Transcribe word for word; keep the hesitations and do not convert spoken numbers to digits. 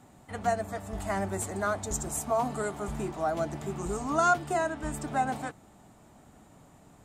To benefit from cannabis, and not just a small group of people. I want the people who love cannabis to benefit.